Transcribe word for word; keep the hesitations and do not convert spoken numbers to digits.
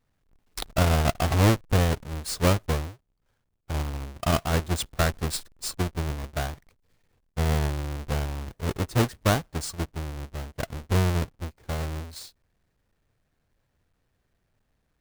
Uh, I hope that you slept well. Um, I, I just practiced sleeping on my back, and uh, it, it takes practice sleeping on my back. I'm doing it because